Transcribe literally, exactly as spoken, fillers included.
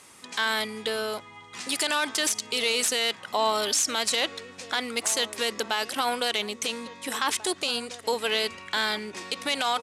and uh, you cannot just erase it or smudge it and mix it with the background or anything. You have to paint over it, and it may not